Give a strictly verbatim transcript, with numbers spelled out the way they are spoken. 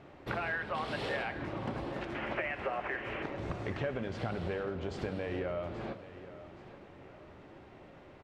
Tires on the jack. Fans off here. And Kevin is kind of there just in a... Uh,